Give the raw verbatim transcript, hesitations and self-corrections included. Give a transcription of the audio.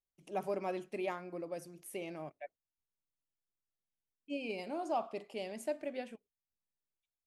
la forma del triangolo poi sul seno. Sì, non lo so perché, mi è sempre piaciuto.